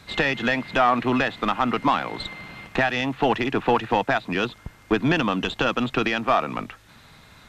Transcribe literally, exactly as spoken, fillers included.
stage length down to less than one hundred miles, carrying forty to forty-four passengers with minimum disturbance to the environment.